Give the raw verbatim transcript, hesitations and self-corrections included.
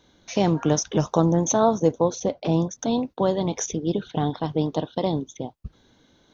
Ejemplos: los condensados de Bose–Einstein pueden exhibir franjas de interferencia.